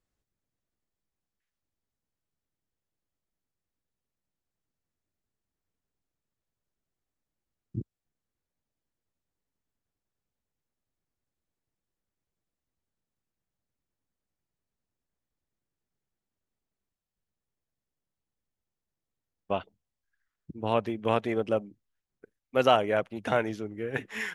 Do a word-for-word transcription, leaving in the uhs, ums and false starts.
वाह। बहुत ही बहुत ही मतलब मजा आ गया आपकी कहानी सुन के।